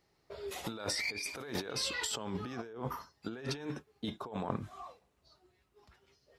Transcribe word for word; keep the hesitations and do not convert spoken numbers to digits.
Las estrellas son Video, Legend y Common.